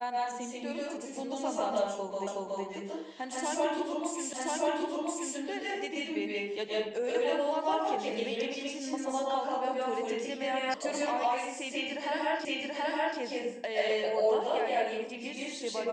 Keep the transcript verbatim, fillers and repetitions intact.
Ben senin de öyle çocukluğunda sana daha çok oldu, oldu dedin. Hani sanki toplum sanki toplum üstünde dediği gibi ya, ya öyle konular var ki hani yemek yemek için masadan kalkamayan, tuvalete gidemeyen, atıyorum ailesi sevdikleri her sevdikleri herkes e, orada. Yani yapabileceği bir sürü şey var.